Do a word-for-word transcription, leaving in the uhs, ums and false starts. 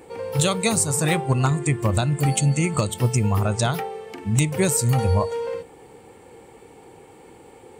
यज्ञ शेष में पूर्णाहुति प्रदान करिसेंती गजपति महाराजा दिव्य सिंहदेव।